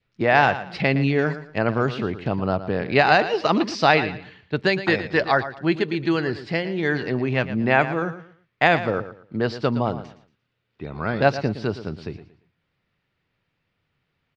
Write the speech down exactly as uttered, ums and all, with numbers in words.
Yeah, ten-year anniversary coming up. In. Yeah, I just, I'm excited to think that, that our we could be doing this ten years and we have never, ever missed a month. Damn right. That's consistency.